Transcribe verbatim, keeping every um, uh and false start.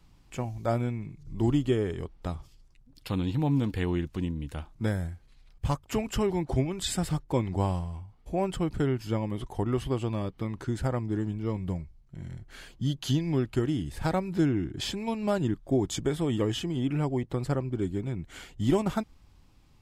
나는 놀이개였다. 저는 힘없는 배우일 뿐입니다. 네. 박종철 군 고문치사 사건과 호언철폐를 주장하면서 거리로 쏟아져 나왔던 그 사람들의 민주화운동. 예. 이 긴 물결이 사람들 신문만 읽고 집에서 열심히 일을 하고 있던 사람들에게는 이런 한